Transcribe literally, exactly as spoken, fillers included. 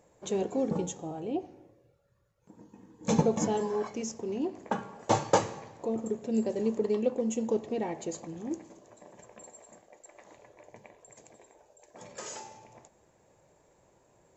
వచ్చే వరకు ఉడికించుకోవాలి. ఇప్పుడు ఒకసారి మూత తీసుకుని కూర ఉడుకుతుంది కదండి. ఇప్పుడు దీంట్లో కొంచెం కొత్తిమీర యాడ్ చేసుకున్నాం.